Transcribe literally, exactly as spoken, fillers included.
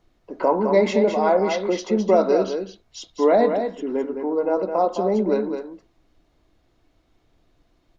The congregation of Irish Christian Brothers spread to Liverpool and other parts of England.